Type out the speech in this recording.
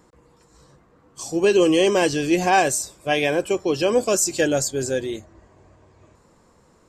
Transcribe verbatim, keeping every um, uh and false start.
خوبه دنیای مجازی هست، وگرنه تو کجا میخواستی کلاس بذاری؟